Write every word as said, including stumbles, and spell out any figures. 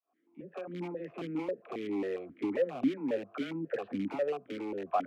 Y también decirle que, que vemos bien el plan presentado por el